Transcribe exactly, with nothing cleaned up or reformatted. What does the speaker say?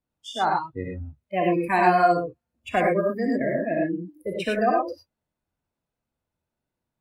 shop. Yeah. And we kind of tried to work in there, and it turned out